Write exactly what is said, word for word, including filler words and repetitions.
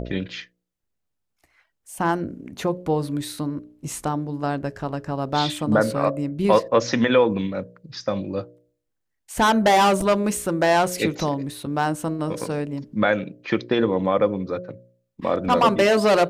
Pirinç. Sen çok bozmuşsun İstanbullarda kala kala. Ben sana Ben a- söyleyeyim. Bir, a- asimile oldum ben İstanbul'a. sen beyazlamışsın, beyaz Kürt Et, olmuşsun. Ben sana söyleyeyim. ben Kürt değilim ama Arap'ım zaten. Mardin Tamam, Arabıyım. beyaz Arap